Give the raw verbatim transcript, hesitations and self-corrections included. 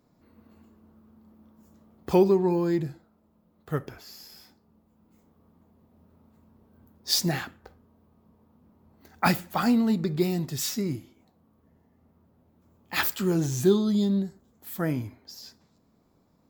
Polaroid purpose. Snap. I finally began to see, after a zillion frames,